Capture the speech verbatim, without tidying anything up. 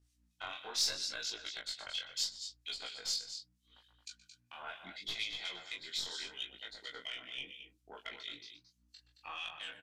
um, or sentiment with text projects, just like this. Uh, you can change how things are sorted, whether by name or by date. Uh, and